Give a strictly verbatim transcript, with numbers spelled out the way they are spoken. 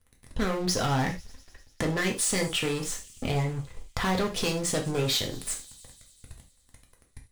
poems are The Night Centuries and Tidal Kings of Nations.